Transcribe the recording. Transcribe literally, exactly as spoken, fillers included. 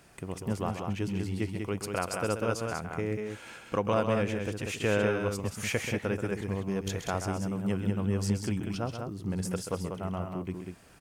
Je vlastně zvláštní, že zmizí těch několik zpráv z té datové schránky. Problém je, že teď ještě vlastně všechny tady ty technologie přecházejí na nově vzniklý úřad z ministerstva vnitra na tu